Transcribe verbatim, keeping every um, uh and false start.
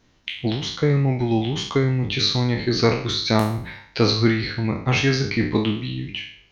Лускаємо, було лускаємо ті соняхи з гарбузцями та з горіхами, аж язики подубіють.